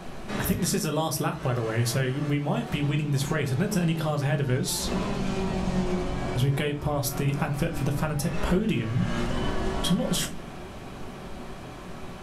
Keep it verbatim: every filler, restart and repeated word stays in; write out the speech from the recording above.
I think this is the last lap, by the way, so we might be winning this race. I don't see any cars ahead of us as we go past the advert for the Fanatec podium. So I'm not